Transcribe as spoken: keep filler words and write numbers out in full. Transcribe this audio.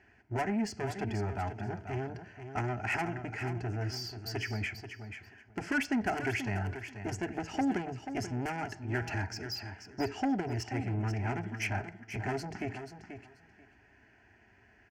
What are you supposed to do about that, and uh, how did we come to this situation? The first thing to understand is that withholding is not your taxes. Withholding is taking money out of your check. It goes into the